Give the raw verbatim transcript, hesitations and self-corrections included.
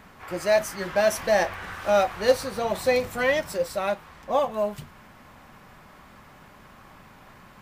because that's your best bet. Uh, this is old Saint Francis. I, uh-oh.